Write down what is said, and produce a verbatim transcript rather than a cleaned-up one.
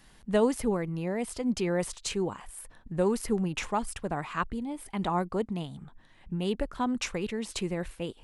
those who are nearest and dearest to us, those whom we trust with our happiness and our good name, may become traitors to their faith.